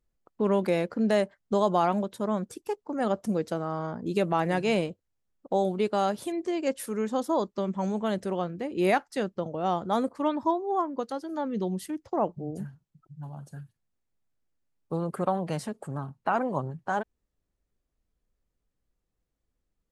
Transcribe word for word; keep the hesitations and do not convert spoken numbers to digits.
그러게. 근데 너가 말한 것처럼 티켓 구매 같은 거 있잖아. 이게 음. 만약에 어 우리가 힘들게 줄을 서서 어떤 박물관에 들어갔는데 예약제였던 거야. 나는 그런 허무한 거 짜증남이 너무 싫더라고. 맞아. 맞아, 맞아. 너는 그런 게 싫구나. 다른 거는? 다른